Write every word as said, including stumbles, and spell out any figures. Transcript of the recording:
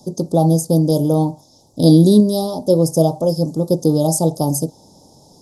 Si tu plan es venderlo en línea, te gustaría, por ejemplo, que tuvieras alcance